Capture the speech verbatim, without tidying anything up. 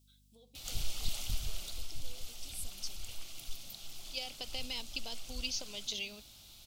वो भी तो वो चीज़ समझेंगे। यार पता है मैं आपकी बात पूरी समझ रही हूँ,